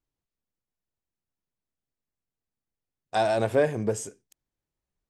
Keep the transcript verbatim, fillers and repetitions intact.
انا فاهم بس